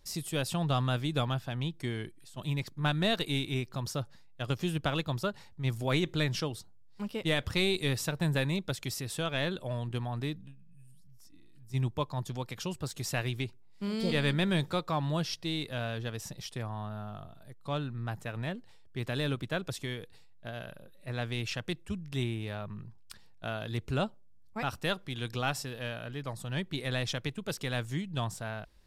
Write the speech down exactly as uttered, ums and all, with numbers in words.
situations dans ma vie, dans ma famille, que sont inexp... ma mère est, est comme ça. Elle refuse de parler comme ça, mais voyait plein de choses. Okay. Et après euh, certaines années, parce que ses sœurs, elles, ont demandé « dis-nous pas quand tu vois quelque chose » parce que c'est arrivé. Okay. Il y avait même un cas quand moi, j'étais, euh, j'avais, j'étais en euh, école maternelle, puis elle est allée à l'hôpital parce qu'elle euh, avait échappé tous les, euh, euh, les plats ouais. par terre, puis le glace euh, allait dans son œil, puis elle a échappé tout parce qu'elle a vu dans sa...